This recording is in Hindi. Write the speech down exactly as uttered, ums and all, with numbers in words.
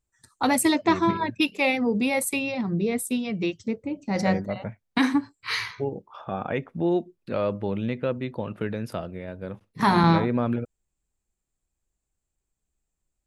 अब ऐसा लगता है ये भी हाँ है। ठीक है, वो भी ऐसे ही है, हम भी ऐसे ही है, देख लेते हैं क्या सही जाता बात है। है। वो हाँ, एक वो अ, बोलने का भी कॉन्फिडेंस आ गया, अगर हाँ। मेरे मामले में